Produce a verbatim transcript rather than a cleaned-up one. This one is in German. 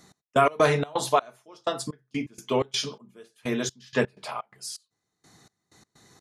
Darüber hinaus war er Vorstandsmitglied des Deutschen und Westfälischen Städtetages.